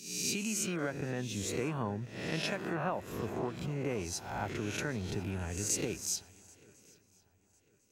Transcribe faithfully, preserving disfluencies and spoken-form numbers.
C D C recommends you stay home and check your health for fourteen days after returning to the United States.